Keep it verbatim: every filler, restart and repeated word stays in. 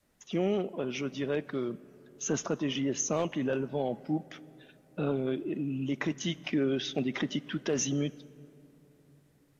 Je dirais que sa stratégie est simple, il a le vent en poupe. Euh, les critiques sont des critiques tout azimut